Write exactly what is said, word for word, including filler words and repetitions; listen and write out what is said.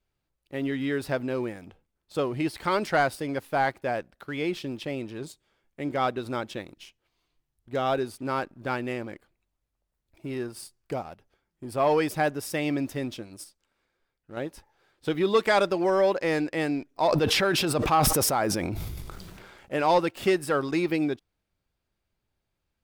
and your years have no end. So he's contrasting the fact that creation changes and God does not change. God is not dynamic. He is God. He's always had the same intentions, right? So if you look out at the world and, and all, the church is apostatizing and all the kids are leaving the